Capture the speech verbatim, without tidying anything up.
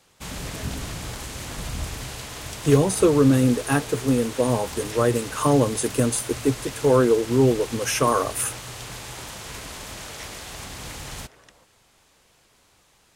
He also remained actively involved in writing columns against the dictatorial rule of Musharraf.